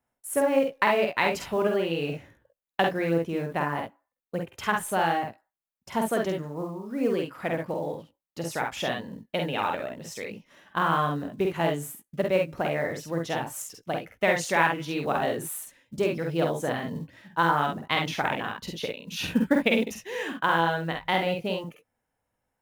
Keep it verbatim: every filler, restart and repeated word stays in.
So I, I I totally agree with you that like Tesla Tesla did really critical disruption in the auto industry um, because the big players were just like their strategy was dig your heels in um, and try not to change, right? Um, and I think